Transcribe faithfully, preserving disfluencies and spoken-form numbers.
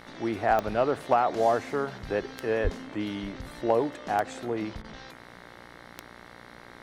We have another flat washer that it, the float actually